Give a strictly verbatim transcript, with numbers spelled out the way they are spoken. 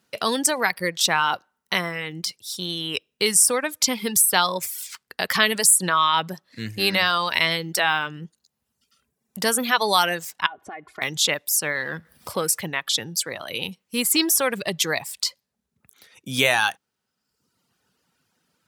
owns a record shop, and he is sort of to himself a kind of a snob, mm-hmm. you know, and um, doesn't have a lot of outside friendships or close connections, really. He seems sort of adrift. Yeah.